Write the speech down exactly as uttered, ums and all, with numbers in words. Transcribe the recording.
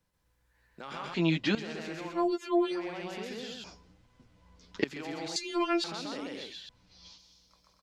Now, how can you do that if you don't know what the way of life is? If you only see it on Sundays?